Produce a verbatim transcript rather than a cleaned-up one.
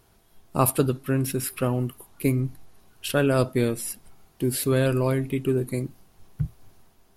After the prince is crowned king, Stryla appears, to swear loyalty to the king.